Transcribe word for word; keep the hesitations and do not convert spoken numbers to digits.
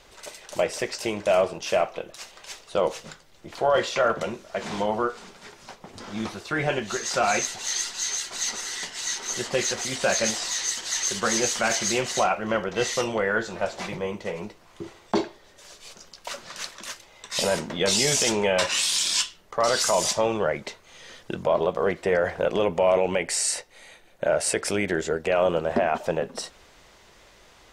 my sixteen thousand Shapton. So before I sharpen, I come over, use the three hundred grit side. Just takes a few seconds to bring this back to being flat. Remember, this one wears and has to be maintained. And I'm, I'm using a product called Hone-Right. There's a bottle of it right there. That little bottle makes uh, six liters or a gallon and a half, and it